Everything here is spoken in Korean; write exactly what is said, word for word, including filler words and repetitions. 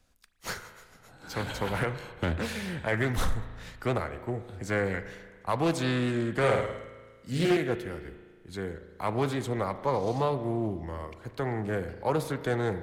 저, 저가요? 네. 아니, 그, 뭐, 그건 아니고, 이제, 아버지가 이해가 돼야 돼요. 이제, 아버지, 저는 아빠가 엄하고 막 했던 게, 어렸을 때는